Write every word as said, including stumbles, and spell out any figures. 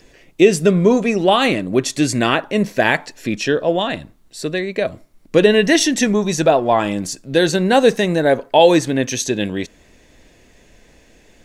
is the movie Lion, which does not, in fact, feature a lion. So there you go. But in addition to movies about lions, there's another thing that I've always been interested in researching.